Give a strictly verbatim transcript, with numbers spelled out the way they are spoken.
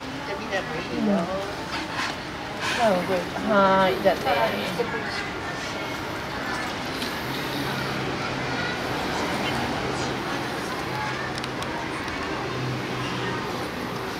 हाँ इधर